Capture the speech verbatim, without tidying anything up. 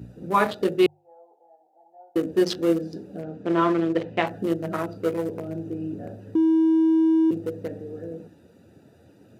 watched the video and, and know that this was a phenomenon that happened in the hospital on the uh, of February.